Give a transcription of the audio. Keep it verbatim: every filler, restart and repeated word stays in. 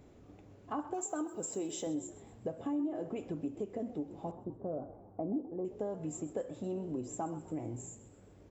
After some persuasions, the pioneer agreed to be taken to hospital, and Nick later visited him with some friends.